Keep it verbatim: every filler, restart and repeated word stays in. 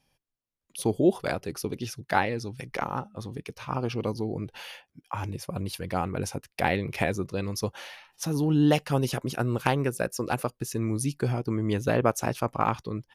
so hochwertig, so wirklich so geil, so vegan, also vegetarisch oder so und ah ne, es war nicht vegan, weil es hat geilen Käse drin und so. Es war so lecker und ich habe mich an 'n reingesetzt und einfach bisschen Musik gehört und mit mir selber Zeit verbracht und